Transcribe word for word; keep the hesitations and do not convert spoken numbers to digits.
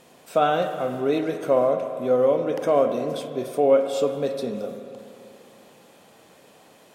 Find and re-record your own recordings before submitting them.